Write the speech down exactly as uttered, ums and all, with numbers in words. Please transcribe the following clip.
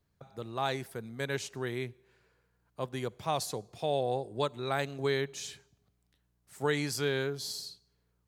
the life and ministry of the Apostle Paul, what language, phrases,